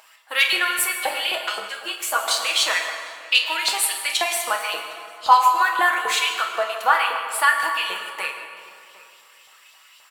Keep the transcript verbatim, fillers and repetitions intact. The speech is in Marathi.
रेटिनॉलचे पहिले औद्योगिक संश्लेषण एकोणीसशे सत्तेचाळीस मध्ये हॉफमन ला रोशे कंपनीद्वारे साध्य केले होते.